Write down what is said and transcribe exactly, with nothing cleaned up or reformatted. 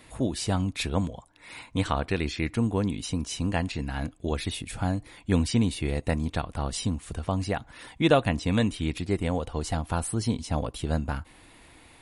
互相折磨。你好，这里是中国女性情感指南，我是许川，用心理学带你找到幸福的方向。遇到感情问题，直接点我头像发私信向我提问吧。